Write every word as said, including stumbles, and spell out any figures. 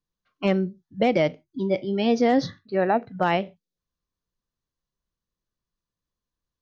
embedded in the images developed by